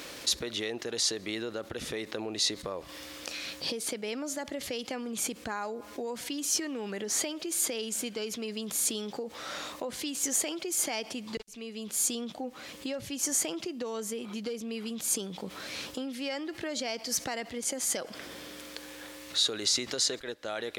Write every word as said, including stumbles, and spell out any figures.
Expediente recebido da Prefeita Municipal. Recebemos da Prefeita Municipal o ofício número cento e seis de dois mil e vinte e cinco, ofício cento e sete de dois mil e vinte e cinco e ofício cento e doze de dois mil e vinte e cinco, enviando projetos para apreciação. Solicito à secretária que